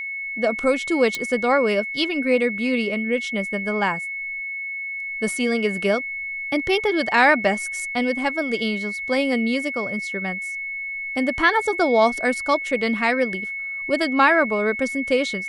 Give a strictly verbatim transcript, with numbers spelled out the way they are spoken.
the approach to which is a doorway of even greater beauty and richness than the last. The ceiling is gilt and painted with arabesques and with heavenly angels playing on musical instruments, and the panels of the walls are sculptured in high relief with admirable representations